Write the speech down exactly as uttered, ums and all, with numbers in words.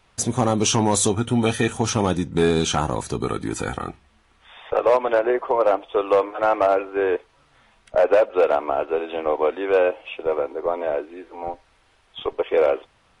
میکنم به شما. صبحتون بخیر، خوش آمدید به شهر آفتاب رادیو تهران. سلام علیکم و رحمت الله. منم عرض ادب دارم، معذر جناب عالی و شنوندگان عزیزمون. صبح بخیر. از